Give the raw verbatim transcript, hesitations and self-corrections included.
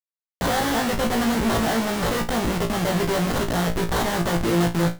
Karena ada ketenangan Imam Al-Man berikan untuk membagi dua masjid al-Iqsa bagi umat